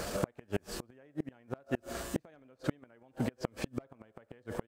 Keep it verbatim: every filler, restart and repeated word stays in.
packages. So the idea behind that is if I am an upstream and I want to get some feedback on my package, the quality